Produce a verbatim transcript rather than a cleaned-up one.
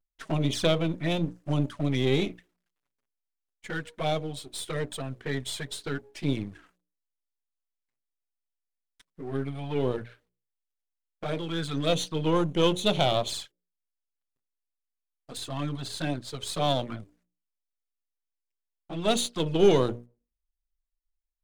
twenty-seven and one twenty-eight. Church Bibles, it starts on page six thirteen. The word of the Lord. The title is, Unless the Lord Builds the House, a Song of Ascents of Solomon. Unless the Lord